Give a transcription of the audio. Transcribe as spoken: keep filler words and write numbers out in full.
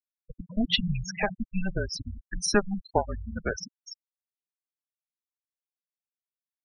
The Portuguese Catholic University and several foreign universities.